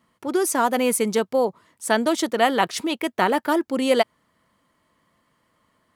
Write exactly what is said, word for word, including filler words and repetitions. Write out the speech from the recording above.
புது சாதனைய செஞ்சப்போ சந்தோஷத்துல லக்ஷ்மிக்கு தல கால் புரியல.